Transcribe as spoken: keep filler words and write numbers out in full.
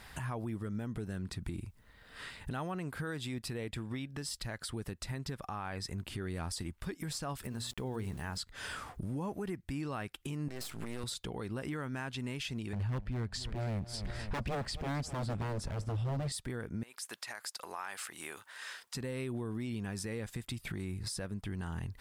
how we remember them to be. And I want to encourage you today to read this text with attentive eyes and curiosity. Put yourself in the story and ask, what would it be like in this real story? Let your imagination even help your experience. Help you experience those events as the Holy Spirit makes the text alive for you. Today we're reading Isaiah fifty-three, seven through nine.